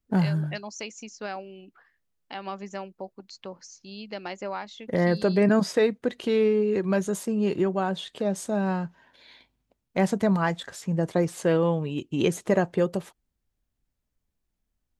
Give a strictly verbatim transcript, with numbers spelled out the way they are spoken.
Eu, eu Aham. não sei se isso é um, é uma visão um pouco distorcida, mas eu acho É, que. também não sei porque, mas assim, eu acho que essa essa temática assim da traição e, e esse terapeuta